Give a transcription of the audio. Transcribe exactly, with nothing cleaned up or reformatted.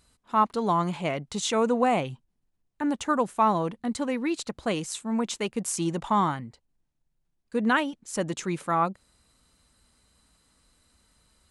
hopped along ahead to show the way, and the turtle followed until they reached a place from which they could see the pond. "Good night," said the tree frog.